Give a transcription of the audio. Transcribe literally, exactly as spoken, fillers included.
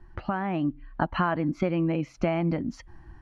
playing a part in setting these standards.